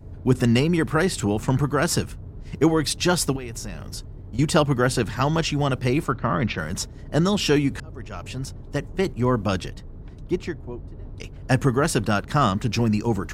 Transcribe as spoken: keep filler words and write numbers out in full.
with the Name Your Price tool from Progressive. It works just the way it sounds. You tell Progressive how much you want to pay for car insurance, and they'll show you coverage options that fit your budget. Get your quote today at Progressive dot com to join the over